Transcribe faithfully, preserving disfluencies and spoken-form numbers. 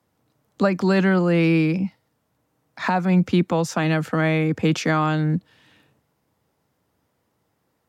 like literally having people sign up for my Patreon